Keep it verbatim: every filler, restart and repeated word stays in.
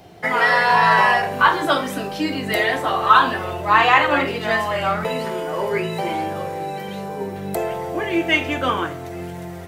Uh, I just hope there's some cuties there. That's all I know. Right? I didn't want to get dressed for no reason. No reason. Where do you think you're going?